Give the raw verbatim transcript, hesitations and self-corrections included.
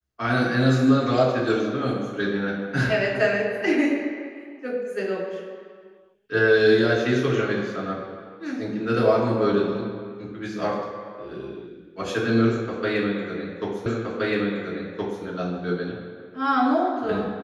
Aynen, en azından rahat ediyoruz değil mi bir süreliğine? Evet, evet. Çok güzel olur. Ee, ya şeyi soracağım Elif sana. Hı. Sizinkinde de var mı böyle durum? Çünkü biz artık e, baş edemiyoruz, kafayı yemek üzereyim. Çok sinir, kafayı yemek üzereyim. Çok sinirlendiriyor beni. Aa, ne Hani oldu?